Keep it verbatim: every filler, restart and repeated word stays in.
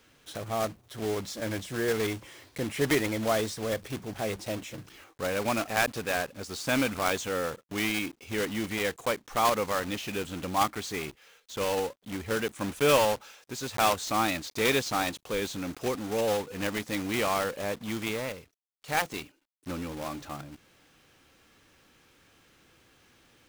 so hard towards, and it's really contributing in ways where people pay attention. Right. I want to add to that, as the STEM advisor, we here at U V A are quite proud of our initiatives in democracy. So you heard it from Phil, this is how science, data science, plays an important role in everything we are at U V A. Kathy, known you a long time.